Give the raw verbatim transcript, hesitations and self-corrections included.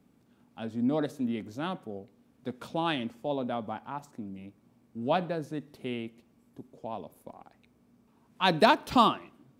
As you notice in the example, the client followed up by asking me, what does it take to qualify? At that time,